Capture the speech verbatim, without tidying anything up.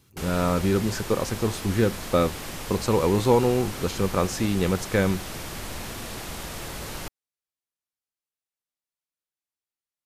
výrobní sektor a sektor služeb pro celou eurozónu. Začneme Francií, Německem.